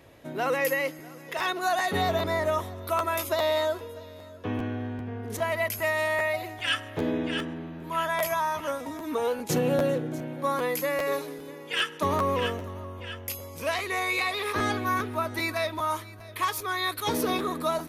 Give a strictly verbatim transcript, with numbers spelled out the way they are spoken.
Lo lady, cam go like that, mero, come and fail. Try the day, what I run, manche, what I did, oh. Try the year, halma, pati day mo, kas maya ko sa Google